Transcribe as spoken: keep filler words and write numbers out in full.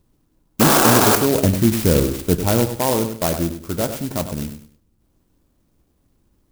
Official entry shows the title followed by the production company.